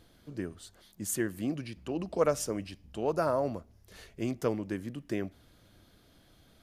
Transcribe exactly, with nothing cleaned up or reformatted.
Deus e servindo de todo o coração e de toda a alma, então, no devido tempo,